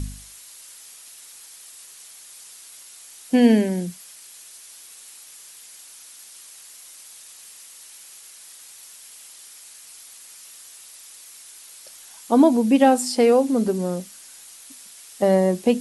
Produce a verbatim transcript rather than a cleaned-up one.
Hımm. Ama bu biraz şey olmadı mı? Eee, pek